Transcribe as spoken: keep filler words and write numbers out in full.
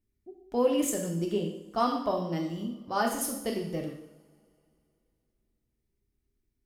ಪೊಲೀಸರೊಂದಿಗೆ ಕಾಂಪೌಂಡ್‌ನಲ್ಲಿ ವಾಸಿಸುತ್ತಲಿದ್ದರು.